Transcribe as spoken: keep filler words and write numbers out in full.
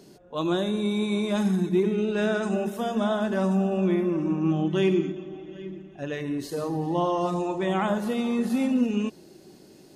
ومن يهد الله فما له من مضل أليس الله بعزيز